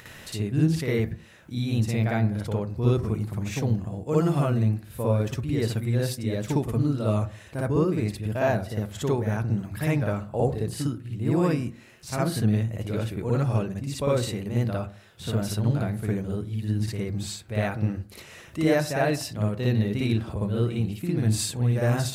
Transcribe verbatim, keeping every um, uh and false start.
til videnskab. I en til en gang, der står den både på information og underholdning. For Tobias og Vilas, de er to formidlere, der både vil inspirere dig til at forstå verden omkring dig og den tid, vi lever i, samtidig med, at de også vil underholde med de spøjse elementer, som altså nogle gange følger med i videnskabens verden. Det er særligt, når den del hopper med ind i filmens univers,